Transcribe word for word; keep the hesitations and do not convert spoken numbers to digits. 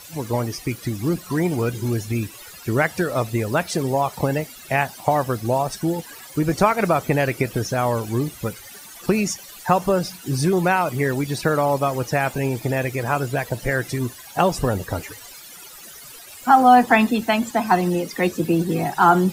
We're going to speak to Ruth Greenwood, who is the director of the Election Law Clinic at Harvard Law School. We've been talking about Connecticut this hour, Ruth, but please help us zoom out here. We just heard all about what's happening in Connecticut. How does that compare to elsewhere in the country? Hello, Frankie. Thanks for having me. It's great to be here. Um,